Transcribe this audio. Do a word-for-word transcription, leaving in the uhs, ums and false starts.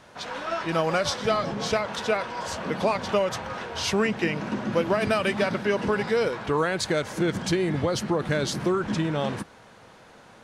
You know, when that shot, shot, shot, the clock starts shrinking, but right now they got to feel pretty good. Durant's got fifteen. Westbrook has thirteen on.